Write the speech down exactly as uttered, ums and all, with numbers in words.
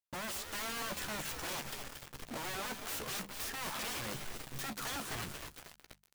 You stand too straight. You look up too high, too confident.